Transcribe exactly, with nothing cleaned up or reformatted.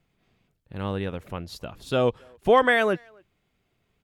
and all the other fun stuff. So for Maryland,